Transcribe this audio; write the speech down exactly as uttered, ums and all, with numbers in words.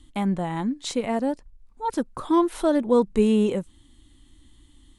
And then, she added, what a comfort it will be if